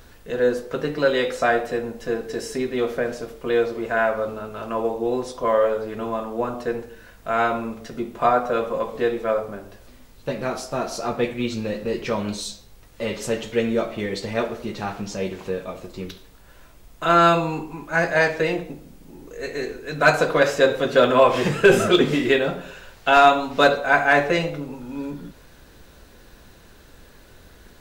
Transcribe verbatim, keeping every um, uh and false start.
It is particularly exciting to, to see the offensive players we have and, and, and our goal scorers, you know, and wanting um, to be part of, of their development. I think that's that's a big reason that, that John's uh, decided to bring you up here, is to help with the attacking side of the of the team. Um, I, I think it, it, that's a question for John, obviously, you know. Um, but I, I think